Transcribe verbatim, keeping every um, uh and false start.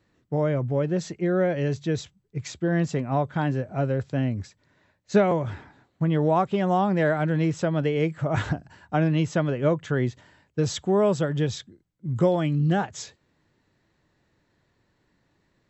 Boy, oh boy, this era is just experiencing all kinds of other things. So when you're walking along there underneath some of the underneath some of the oak trees, the squirrels are just going nuts.